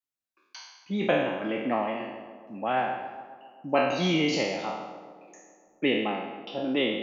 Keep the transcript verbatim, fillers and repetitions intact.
พี่ปัญหามันเล็กน้อยนะผมว่าวันที่เฉยๆอะครับเปลี่ยนใหม่แค่นั้นเอง